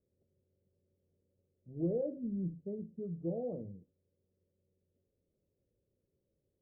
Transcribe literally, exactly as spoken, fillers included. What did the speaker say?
Where do you think you're going?